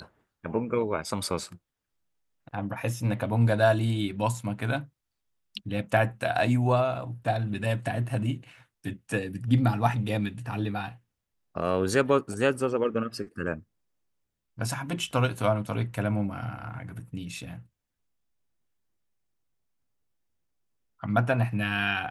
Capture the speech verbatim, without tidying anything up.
كابونجا وعصام صاصا. انا بحس ان كابونجا ده ليه بصمة كده، اللي هي بتاعت ايوه وبتاع البداية بتاعتها دي، بت... بتجيب مع الواحد جامد، بتعلي معاه. اه وزياد بر- زياد زازا برضه نفس الكلام. بس ما حبيتش طريقته، يعني طريقة كلامه ما عجبتنيش يعني. عامة احنا